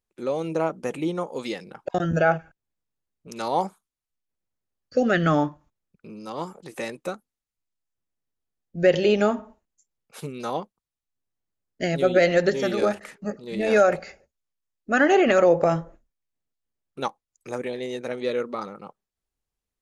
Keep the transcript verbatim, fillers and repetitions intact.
Londra, Berlino o Vienna? Londra. No, Come no? no, ritenta. Berlino? No, Eh, New, vabbè, ne ho New dette due. York, New New York. York. Ma non era in Europa? No, la prima linea tranviaria urbana, no.